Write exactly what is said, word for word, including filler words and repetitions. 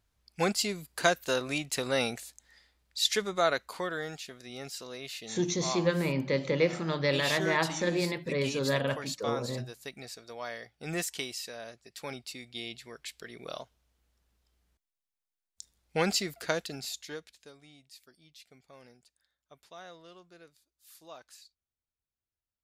Once you've cut the lead to length, strip about a quarter inch of the insulation off. Successivamente il telefono della Make sure ragazza to viene use the preso gauge dal that corresponds to rapitore. the thickness of the wire. In this case, uh, the twenty-two gauge works pretty well. Once you've cut and stripped the leads for each component, apply a little bit of flux